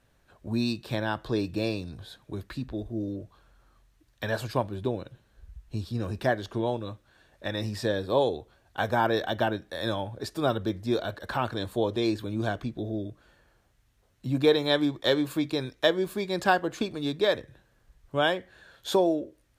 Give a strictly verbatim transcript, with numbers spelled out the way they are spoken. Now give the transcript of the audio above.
We cannot play games with people who, and that's what Trump is doing. He, you know, he catches corona, and then he says, "Oh, I got it, I got it." You know, it's still not a big deal. I, I conquered it in four days. When you have people who, you're getting every every freaking every freaking type of treatment you're getting, right? So